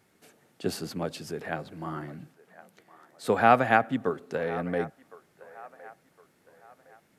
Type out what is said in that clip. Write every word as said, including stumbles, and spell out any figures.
just as much as it has mine. So have a happy birthday, and may